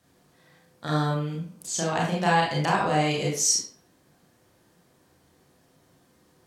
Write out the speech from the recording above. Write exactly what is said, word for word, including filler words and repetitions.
Um, so I think that in that way, it's